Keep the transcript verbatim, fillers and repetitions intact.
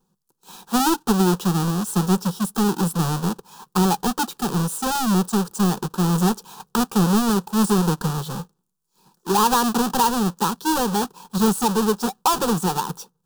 Hned po vyučovaní sa deti chystali ísť na obed, ale opička im silnou mocou chcela ukázať, aké malé kúzlo dokáže. Ja vám pripravím taký obed, že sa budete oblizovať,